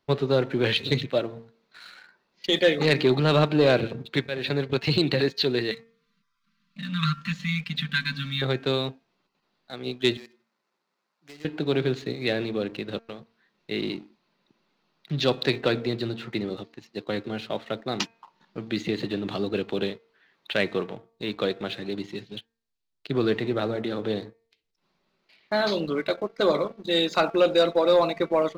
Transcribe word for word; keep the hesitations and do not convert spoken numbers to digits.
মতো তো আর প্রিপারেশন নিতে পারবো না। সেটাই এই আর কি, বন্ধু। ওগুলা ভাবলে আর প্রিপারেশনের প্রতি ইন্টারেস্ট চলে যায়। এজন্য ভাবতেছি কিছু টাকা জমিয়ে হয়তো আমি গ্রাজুয়েট গ্রাজুয়েট তো করে ফেলছি, ইয়া নিবো আর কি, ধরো এই জব থেকে কয়েকদিনের জন্য ছুটি নেবো ভাবতেছি, যে কয়েক মাস অফ রাখলাম, বিসিএস এর জন্য ভালো করে পড়ে ট্রাই করব এই কয়েক মাস আগে বিসিএস এর। কি বলো, এটা কি ভালো আইডিয়া হবে? হ্যাঁ বন্ধু, এটা করতে পারো, যে সার্কুলার দেওয়ার পরেও অনেকে পড়াশোনা